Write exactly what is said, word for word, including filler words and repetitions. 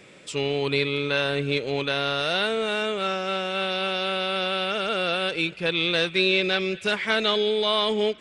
رسول الله أولئك الذين امتحن الله